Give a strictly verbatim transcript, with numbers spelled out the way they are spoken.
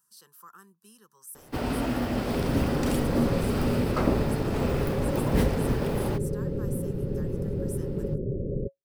For unbeatable savings. Start by saving thirty-three percent with